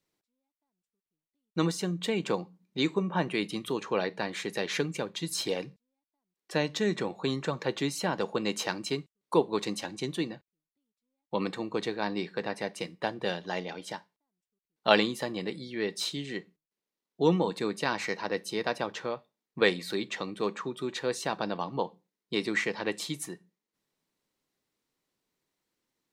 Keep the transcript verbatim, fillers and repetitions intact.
那么像这种离婚判决已经做出来，但是在生效之前，在这种婚姻状态之下的婚内强奸，构不构成强奸罪呢？我们通过这个案例和大家简单的来聊一下。二零一三年的一月七日，温某就驾驶他的捷达轿车尾随乘坐出租车下班的王某，也就是他的妻子。